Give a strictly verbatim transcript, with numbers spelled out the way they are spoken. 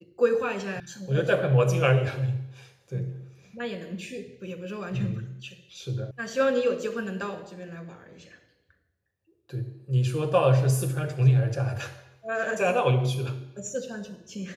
规划一下生活。我就带块毛巾而已。对，那也能去，也不是完全不能去。嗯、是的。那希望你有机会能到我们这边来玩一下。对，你说到的是四川重庆还是加拿大？呃，加拿大我就不去了。四川重庆。